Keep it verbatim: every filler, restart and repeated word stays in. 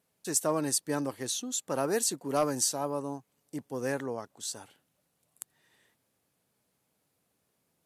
estaban espiando a Jesús para ver si curaba en sábado y poderlo acusar.